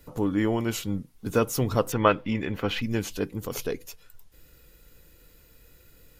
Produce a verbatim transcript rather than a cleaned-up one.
napoleonischen Besatzung hatte man ihn in verschiedenen Städten versteckt.